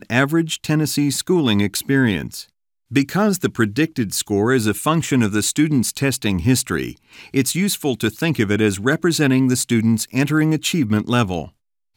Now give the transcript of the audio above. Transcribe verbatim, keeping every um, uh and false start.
Average Tennessee schooling experience. Because the predicted score is a function of the student's testing history, it's useful to think of it as representing the student's entering achievement level.